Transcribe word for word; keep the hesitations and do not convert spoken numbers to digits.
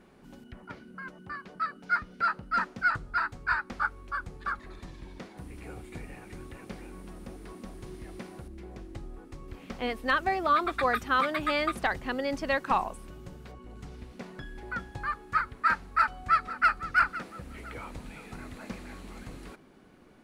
And it's not very long before Tom and the hens start coming into their calls.